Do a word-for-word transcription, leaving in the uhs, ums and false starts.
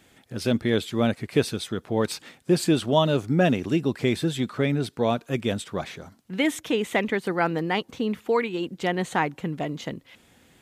As N P R's Joanna Kakissis reports, this is one of many legal cases Ukraine has brought against Russia. This case centers around the nineteen forty-eight Genocide Convention.